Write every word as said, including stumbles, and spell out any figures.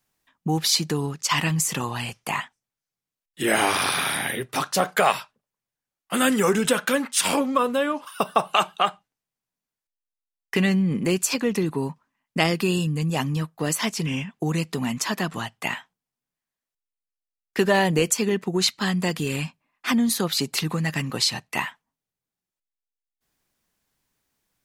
몹시도 자랑스러워했다. 이야, 박 작가. 난 여류 작가는 처음 만나요. 그는 내 책을 들고 날개에 있는 양력과 사진을 오랫동안 쳐다보았다. 그가 내 책을 보고 싶어 한다기에 하는 수 없이 들고 나간 것이었다.